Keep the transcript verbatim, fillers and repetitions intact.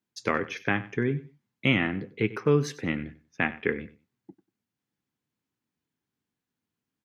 starch factory, and a clothespin factory.